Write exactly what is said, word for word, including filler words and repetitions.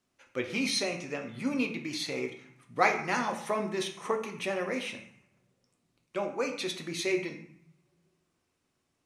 But he's saying to them, you need to be saved right now from this crooked generation. Don't wait just to be saved in